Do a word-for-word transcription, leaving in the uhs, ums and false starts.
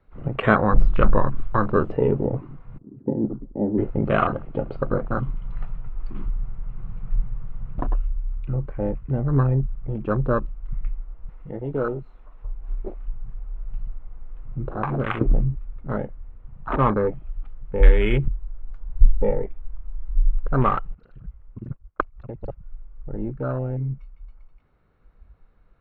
The cat wants to jump off onto the table. Everything down if he jumps up right now. Okay, never mind. He jumped up. Here he goes. On top of everything. Alright. Come on, Barry. Barry. Barry. Come on. Where are you going?